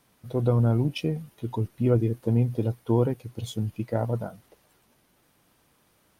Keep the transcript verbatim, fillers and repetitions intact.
Tratto da una luce che colpiva direttamente l'attore che personificava Dante.